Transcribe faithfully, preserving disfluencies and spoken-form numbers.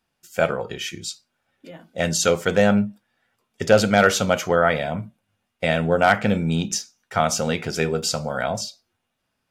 federal issues. Yeah. And so for them, it doesn't matter so much where I am, and we're not going to meet constantly because they live somewhere else.